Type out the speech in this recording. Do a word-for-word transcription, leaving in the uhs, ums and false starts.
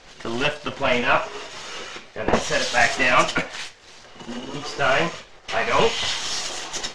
to lift the plane up and then set it back down. Each time I don't.